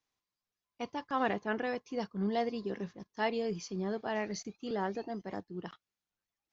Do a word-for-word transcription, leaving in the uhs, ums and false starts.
Estas cámaras están revestidas con un ladrillo refractario diseñado para resistir las altas temperaturas.